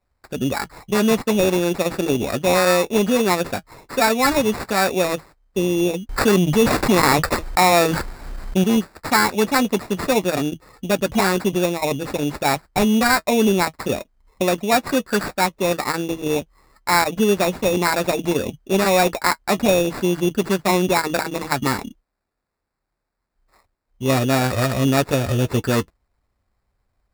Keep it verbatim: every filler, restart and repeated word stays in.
the yeah, the misbehaving in social media. They're, you're doing all this stuff. So I wanted to start with the disconnect of these, we're trying to fix the children, but the parents are doing all of the same stuff, and not owning up to it. Like, what's your perspective on the, uh, do as I say, not as I do? You know, like, uh, okay, Susie, put your phone down, but I'm gonna have mine. Yeah, no, and that's a, that's a great